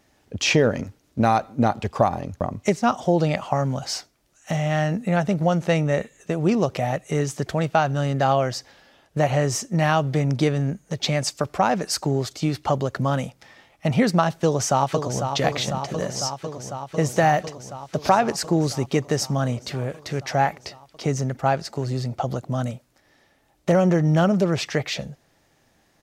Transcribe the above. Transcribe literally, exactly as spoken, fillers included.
cheering, not not decrying from. It's not holding it harmless. And you know, I think one thing that, that we look at is the twenty-five million dollars that has now been given the chance for private schools to use public money. And here's my philosophical, philosophical objection philosophical, to this, philosophical, is that the private schools that get this money to, to attract kids into private schools using public money, they're under none of the restriction